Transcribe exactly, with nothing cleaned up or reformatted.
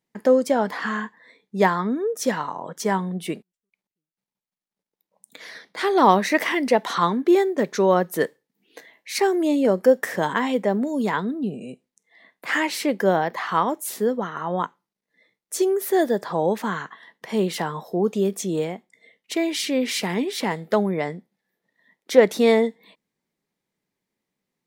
都叫他羊角将军。他老是看着旁边的桌子，上面有个可爱的牧羊女，她是个陶瓷娃娃，金色的头发配上蝴蝶结，真是闪闪动人。这天，